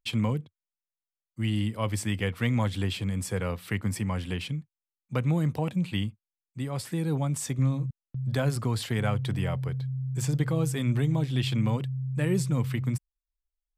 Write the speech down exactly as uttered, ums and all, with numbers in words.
mode. We obviously get ring modulation instead of frequency modulation. But more importantly, the oscillator one signal does go straight out to the output. This is because in ring modulation mode, there is no frequency